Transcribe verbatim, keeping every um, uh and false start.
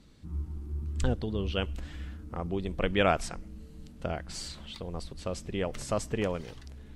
Оттуда уже а, будем пробираться. Так, что у нас тут со, стрел, со стрелами?